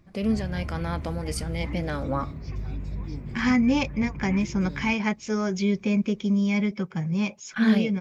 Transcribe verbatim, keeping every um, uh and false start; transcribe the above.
ってるんじゃないかなと思うんですよね、ペナンは。ああね、なんかね、その開発を重点的にやるとかね、そうはい。いうの